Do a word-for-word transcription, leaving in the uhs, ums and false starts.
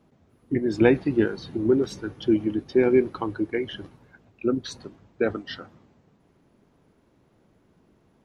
In his later years he ministered to a Unitarian congregation at Lympstone, Devonshire.